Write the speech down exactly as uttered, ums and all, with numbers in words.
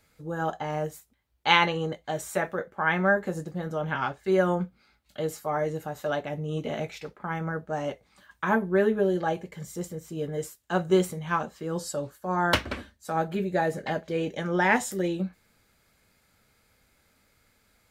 as well as adding a separate primer, because it depends on how I feel as far as if I feel like I need an extra primer. But I really, really like the consistency in this of this and how it feels so far. So I'll give you guys an update. And lastly,